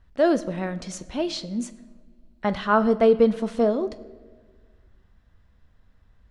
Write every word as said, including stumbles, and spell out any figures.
Those were her anticipations, and how had they been fulfilled?